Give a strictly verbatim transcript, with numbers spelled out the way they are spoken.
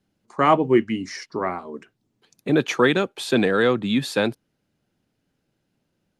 Probably be Stroud. In a trade-up scenario, do you sense